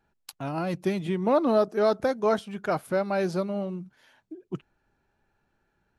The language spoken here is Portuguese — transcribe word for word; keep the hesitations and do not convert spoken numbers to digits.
Ah, entendi. Mano, eu eu até gosto de café, mas eu não.